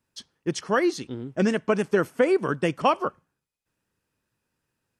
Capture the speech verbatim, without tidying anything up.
It's crazy. Mm-hmm. And then, if, but if they're favored, they cover.